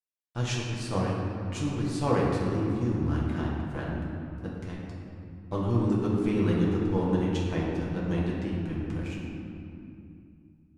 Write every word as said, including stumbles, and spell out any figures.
I shall be sorry, truly sorry to leave you, my kind friend, said Kate, on whom the good feeling of the poor miniature painter had made a deep impression.